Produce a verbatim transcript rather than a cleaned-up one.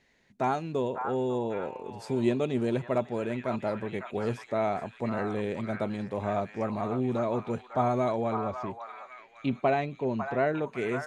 Dando o subiendo niveles para poder encantar, porque cuesta ponerle encantamientos a tu armadura o tu espada o algo así. Y para encontrar lo que es